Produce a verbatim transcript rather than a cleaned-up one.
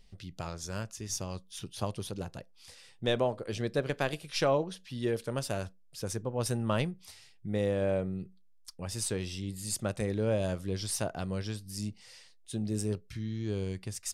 puis parle-en, tu sais, sors, sors tout ça de la tête. Mais bon, je m'étais préparé quelque chose, puis euh, finalement, ça ne s'est pas passé de même. Mais euh, ouais, c'est ça. J'ai dit ce matin-là, elle voulait juste, elle m'a juste dit, tu me désires plus, euh, qu'est-ce qui se